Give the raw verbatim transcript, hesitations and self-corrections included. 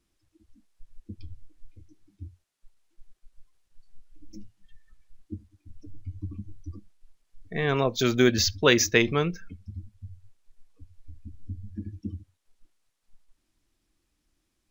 And let's just do a display statement.